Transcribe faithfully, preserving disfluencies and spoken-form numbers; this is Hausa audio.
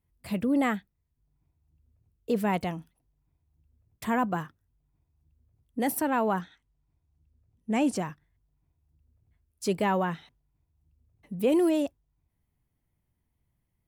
Kaduna, Ibadan, Taraba, Nasarawa, Niger, Jigawa, Benue,